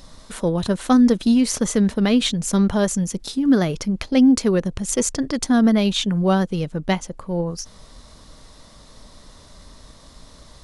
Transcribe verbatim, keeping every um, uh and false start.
For what a fund of useless information some persons accumulate and cling to with a persistent determination worthy of a better cause.